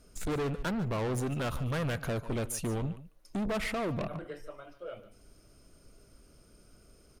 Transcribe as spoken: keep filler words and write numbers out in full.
für den Anbau sind nach meiner Kalkulation überschaubar. Ich habe gestern meine Steuern bezahlt.